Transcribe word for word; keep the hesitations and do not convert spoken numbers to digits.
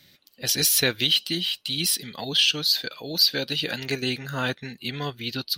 Es ist sehr wichtig, dies im Ausschuss für auswärtige Angelegenheiten immer wieder zu